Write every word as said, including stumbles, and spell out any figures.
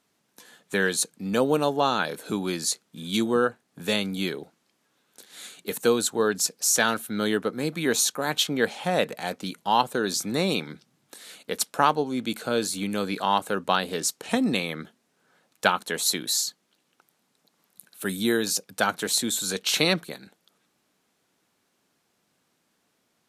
There's no one alive who is youer than you. If those words sound familiar, but maybe you're scratching your head at the author's name, it's probably because you know the author by his pen name, Doctor Seuss. For years, Doctor Seuss was a champion